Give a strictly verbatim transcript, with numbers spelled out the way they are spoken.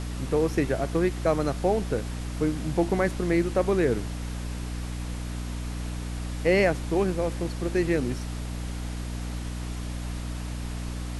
Então, ou seja, a torre que estava na ponta foi um pouco mais pro meio do tabuleiro. É, as torres elas estão se protegendo. Isso